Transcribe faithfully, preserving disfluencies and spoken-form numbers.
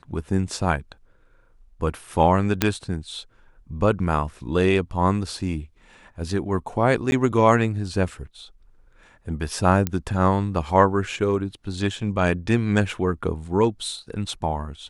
within sight, but far in the distance Budmouth lay upon the sea, as it were quietly regarding his efforts, and beside the town the harbor showed its position by a dim meshwork of ropes and spars.